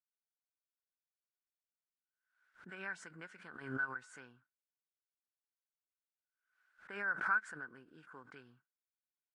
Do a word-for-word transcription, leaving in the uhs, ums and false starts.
They are significantly lower C. They are approximately equal D.